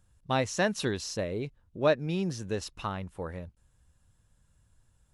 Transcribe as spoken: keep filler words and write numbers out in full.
My sensors say, what means this pine for him?